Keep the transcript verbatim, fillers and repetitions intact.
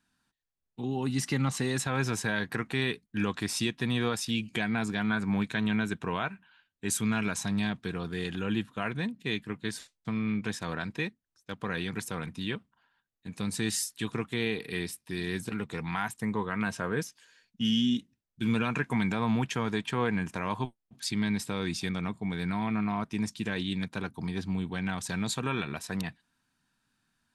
Uy, es que no sé, ¿sabes? O sea, creo que lo que sí he tenido así ganas, ganas muy cañonas de probar es una lasaña, pero del Olive Garden, que creo que es un restaurante, está por ahí un restaurantillo. Entonces, yo creo que este es de lo que más tengo ganas, ¿sabes? Y pues, me lo han recomendado mucho. De hecho, en el trabajo pues, sí me han estado diciendo, ¿no? Como de, no, no, no, tienes que ir ahí, neta, la comida es muy buena. O sea, no solo la lasaña.